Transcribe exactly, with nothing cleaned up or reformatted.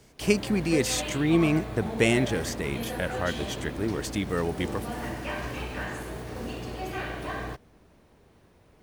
K Q E D is streaming the banjo stage at Hardly Strictly, where Steve Burr will be performing.